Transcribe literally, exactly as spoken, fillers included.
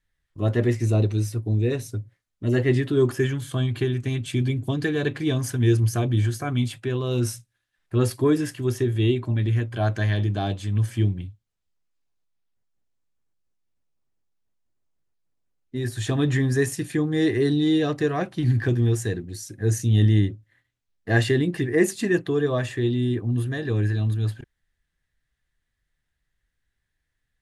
Vou até pesquisar depois dessa conversa, mas acredito eu que seja um sonho que ele tenha tido enquanto ele era criança mesmo, sabe? Justamente pelas, pelas coisas que você vê e como ele retrata a realidade no filme. Isso, chama Dreams. Esse filme, ele alterou a química do meu cérebro. Assim, ele... Eu achei ele incrível. Esse diretor, eu acho ele um dos melhores. Ele é um dos meus